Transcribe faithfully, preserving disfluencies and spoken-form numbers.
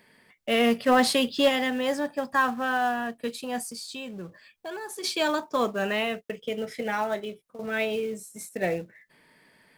É, que eu achei que era a mesma que eu tava, que eu tinha assistido. Eu não assisti ela toda, né? Porque no final ali ficou mais estranho.